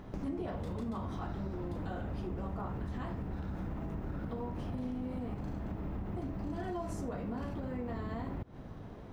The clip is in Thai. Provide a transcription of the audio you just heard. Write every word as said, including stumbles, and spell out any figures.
งั้นเดี๋ยวหมอขอดูเอ่อผิวเราก่อนนะคะโอเคหน้าเราสวยมากเลยนะ